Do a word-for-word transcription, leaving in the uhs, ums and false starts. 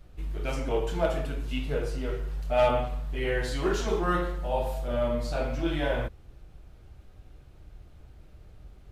It doesn't go too much into the details here. Um, there's the original work of um, Simon Julia